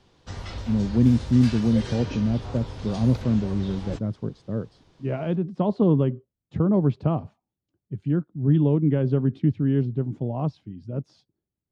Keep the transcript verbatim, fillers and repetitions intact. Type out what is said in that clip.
you know, winning teams and winning culture. And that's, that's where I'm a firm believer that that's where it starts. Yeah. It's also like turnover's tough. If you're reloading guys every two, three years with different philosophies, that's,